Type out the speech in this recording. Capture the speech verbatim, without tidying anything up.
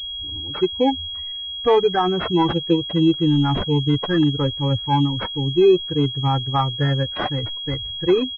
muziku. Tod danas možete učiniti na naš uobičajeni broj telefona u studiju tri dva dva devet šest pet tri.